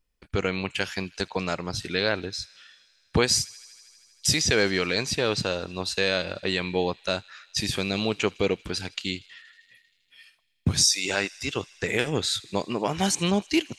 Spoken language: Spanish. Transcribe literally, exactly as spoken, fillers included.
pero hay mucha gente con armas ilegales, pues sí se ve violencia, o sea, no sé, a- allá en Bogotá sí suena mucho, pero pues aquí, pues sí hay tiroteos, no, no, no, no tiroteos,